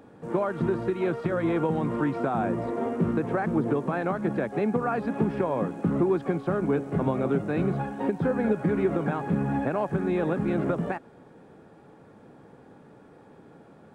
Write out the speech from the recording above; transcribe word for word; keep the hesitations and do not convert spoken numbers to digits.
Towards the city of Sarajevo on three sides. The track was built by an architect named Gorazit Bouchard, who was concerned with, among other things, conserving the beauty of the mountain, and often the Olympians the fat.